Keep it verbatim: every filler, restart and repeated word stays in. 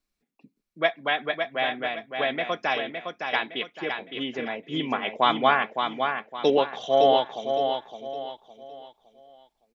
แวะแวะแวะแวนแวนแวนไม่เข้าใจไม่เข้าใจการเปรียบเทียบของพี่ใช่ไหมพี่หมายความว่าความว่าตัวคอคอของ